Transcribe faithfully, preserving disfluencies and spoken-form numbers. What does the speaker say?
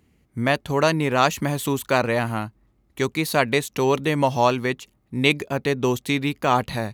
ਮੈਂ ਥੋੜ੍ਹਾ ਨਿਰਾਸ਼ ਮਹਿਸੂਸ ਕਰ ਰਿਹਾ ਹਾਂ ਕਿਉਂਕਿ ਸਾਡੇ ਸਟੋਰ ਦੇ ਮਾਹੌਲ ਵਿੱਚ ਨਿੱਘ ਅਤੇ ਦੋਸਤੀ ਦੀ ਘਾਟ ਹੈ।